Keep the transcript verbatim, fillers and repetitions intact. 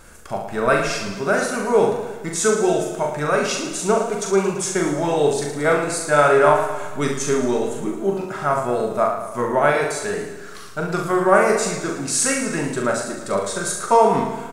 population. But there's the rub. It's a wolf population. It's not between two wolves. If we only started off with two wolves, we wouldn't have all that variety. And the variety that we see within domestic dogs has come